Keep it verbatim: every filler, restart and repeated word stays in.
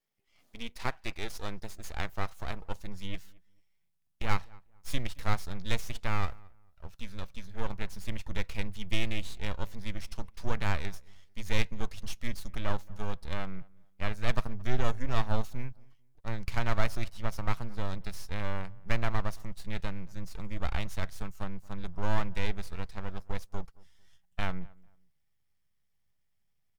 wie die Taktik ist, und das ist einfach vor allem offensiv, ja, ziemlich krass und lässt sich da auf diesen, auf diesen höheren Plätzen ziemlich gut erkennen, wie wenig äh, offensive Struktur da ist, wie selten wirklich ein Spielzug gelaufen wird. Ähm, ja, das ist einfach ein wilder Hühnerhaufen und keiner weiß so richtig, was er machen soll, und das, äh, wenn da mal was funktioniert, dann sind es irgendwie über Einzelaktionen von, von LeBron, Davis oder teilweise auch Westbrook. Ähm,